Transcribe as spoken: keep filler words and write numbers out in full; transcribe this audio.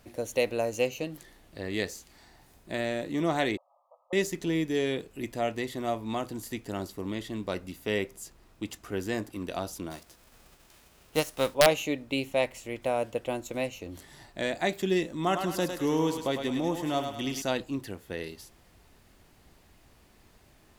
Stabilization? Uh, yes. Uh, you know, Harry, basically the retardation of Martin-Stick transformation by defects which present in the austenite. Yes, but why should defects retard the transformation? Uh, actually, martensite grows by the motion of glycyl interface.